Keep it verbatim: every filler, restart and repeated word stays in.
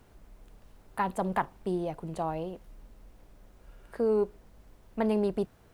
การจำกัดปีอะคุณจอยคือมันยังมีปี